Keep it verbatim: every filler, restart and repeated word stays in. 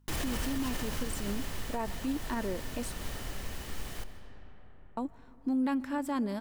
स्निजि मायथाइफोरसिम राग्बी आरो एस'सिएशनआव मुंदांखा जानो